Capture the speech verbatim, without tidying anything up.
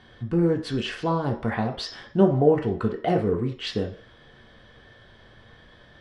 Birds which fly, perhaps, no mortal could ever reach them.